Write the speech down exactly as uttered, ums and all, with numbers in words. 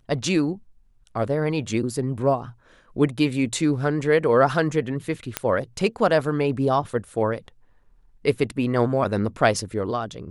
A Jew, are there any Jews in Blois, would give you two hundred or a hundred and fifty for it. Take whatever may be offered for it, if it be no more than the price of your lodging.